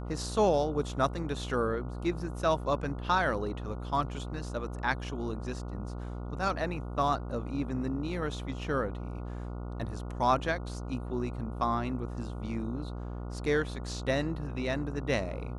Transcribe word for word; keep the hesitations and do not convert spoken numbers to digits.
His soul, which nothing disturbs, gives itself up entirely to the consciousness of its actual existence, without any thought of even the nearest futurity, and his projects, equally confined with his views, scarce extend to the end of the day,